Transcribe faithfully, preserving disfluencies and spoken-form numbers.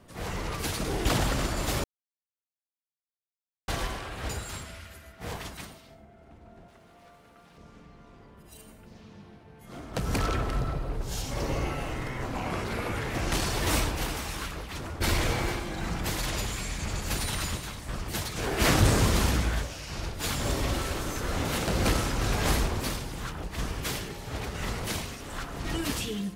Blue team